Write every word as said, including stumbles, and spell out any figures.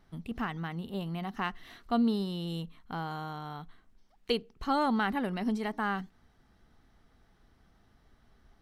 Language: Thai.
ที่ผ่านมานี่เองเนี่ยนะคะก็มีติดเพิ่มมาถ้าหรือไม่คุณจิรตา